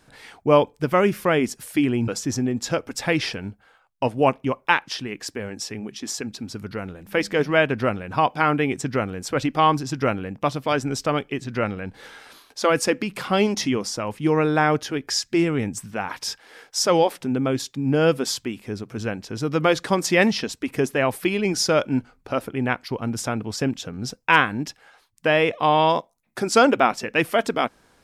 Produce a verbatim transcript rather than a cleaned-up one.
Well, the very phrase feelingless is an interpretation of what you're actually experiencing, which is symptoms of adrenaline. Face goes red, adrenaline. Heart pounding, it's adrenaline. Sweaty palms, it's adrenaline. Butterflies in the stomach, it's adrenaline. So I'd say be kind to yourself. You're allowed to experience that. So often the most nervous speakers or presenters are the most conscientious because they are feeling certain perfectly natural, understandable symptoms and they are concerned about it. They fret about it.